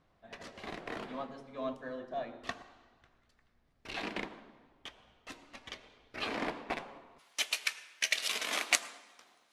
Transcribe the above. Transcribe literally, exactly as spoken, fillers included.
You want this to go on fairly tight.